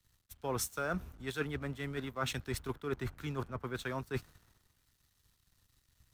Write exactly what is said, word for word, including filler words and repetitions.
w Polsce, jeżeli nie będziemy mieli właśnie tej struktury tych klinów napowietrzających